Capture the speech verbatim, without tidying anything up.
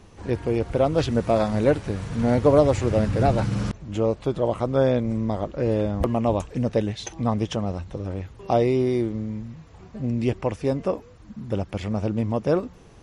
Estoy esperando a si me pagan el ERTE. No he cobrado absolutamente nada. Yo estoy trabajando en Manova, en hoteles. No han dicho nada todavía. Hay un diez por ciento de las personas del mismo hotel